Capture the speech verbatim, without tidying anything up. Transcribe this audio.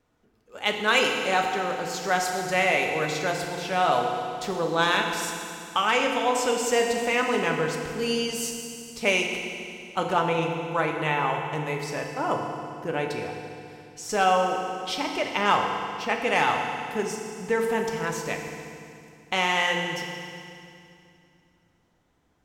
At night, after a stressful day or a stressful show, to relax, I have also said to family members, please take a gummy right now. And they've said, oh, good idea. So check it out. Check it out, because they're fantastic. And